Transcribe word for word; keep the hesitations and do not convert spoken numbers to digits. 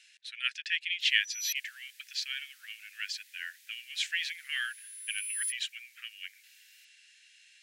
So not to take any chances, he drew up at the side of the road and rested there, though it was freezing hard and a northeast wind howling.